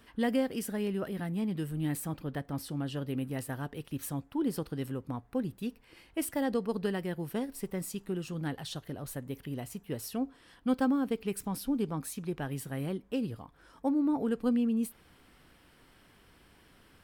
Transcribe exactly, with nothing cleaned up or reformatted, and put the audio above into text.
La guerre israélo-iranienne est devenue un centre d'attention majeur des médias arabes, éclipsant tous les autres développements politiques. Escalade au bord de la guerre ouverte, c'est ainsi que le journal Al-Sharq al-Awsat décrit la situation, notamment avec l'expansion des banques ciblées par Israël et l'Iran. Au moment où le Premier ministre